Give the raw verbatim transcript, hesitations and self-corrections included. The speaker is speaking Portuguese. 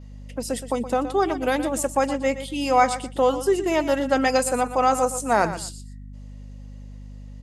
As pessoas põem tanto olho grande, você pode ver que eu acho que todos os ganhadores da Mega Sena foram assassinados.